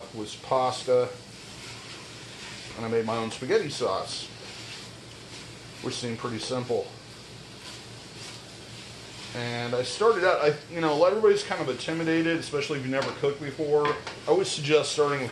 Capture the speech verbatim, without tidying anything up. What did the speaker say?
was pasta, and I made my own spaghetti sauce, which seemed pretty simple. And I started out, I, you know, everybody's kind of intimidated, especially if you've never cooked before. I always suggest starting with